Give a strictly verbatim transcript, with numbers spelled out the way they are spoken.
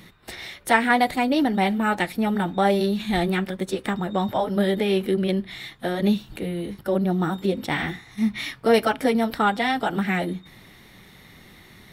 Cha hai là ngày này mình bén mau tại nhom nằm bay nhằm từ từ chị cầm mọi bóng phồn mưa thì cứ miền nè cứ con nhom máu tiền trả coi còn khơi nhom thọt ra còn mà hài